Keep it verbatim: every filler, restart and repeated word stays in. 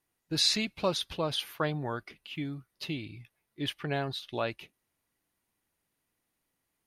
The C plus plus framework Qt is pronounced like